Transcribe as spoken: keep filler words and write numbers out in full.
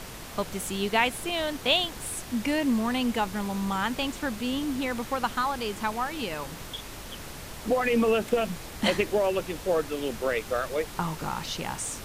Hope to see you guys soon. Thanks. Good morning, Governor Lamont. Thanks for being here before the holidays. How are you? Good morning, Melissa. I think we're all looking forward to a little break, aren't we? Oh, gosh, yes.